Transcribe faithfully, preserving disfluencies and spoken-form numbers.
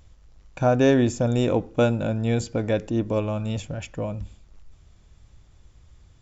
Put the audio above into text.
Cade recently opened A New Spaghetti Bolognese Restaurant